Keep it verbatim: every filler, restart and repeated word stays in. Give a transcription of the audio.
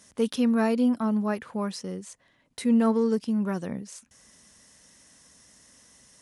They came riding on white horses, two noble-looking brothers.